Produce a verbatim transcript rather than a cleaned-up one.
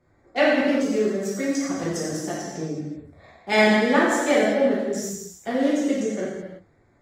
Every bit to do with sprint happens on Saturday. And last year the format was a little bit different.